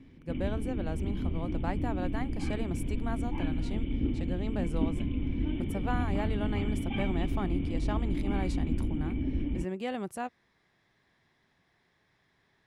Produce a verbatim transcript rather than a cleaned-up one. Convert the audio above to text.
להתגבר על זה ולהזמין חברות הביתה, אבל עדיין קשה לי עם הסטיגמה הזאת על אנשים שגרים באזור הזה. בצבא היה לי לא נעים לספר מאיפה אני, כי ישר מניחים עליי שאני תכונה, וזה מגיע למצב